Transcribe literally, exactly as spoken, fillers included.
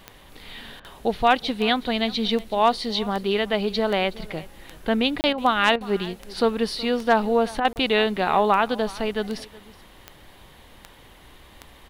O forte vento ainda atingiu postes de madeira da rede elétrica. Também caiu uma árvore sobre os fios da rua Sapiranga, ao lado da saída do